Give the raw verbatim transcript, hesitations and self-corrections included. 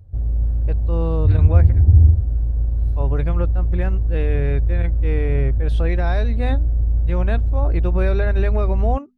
estos lenguajes. O por ejemplo están peleando, eh, tienen que persuadir a alguien, llega un elfo y tú puedes hablar en lengua común